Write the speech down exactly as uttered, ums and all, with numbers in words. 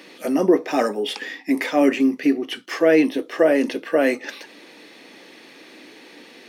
a number of parables encouraging people to pray and to pray and to pray.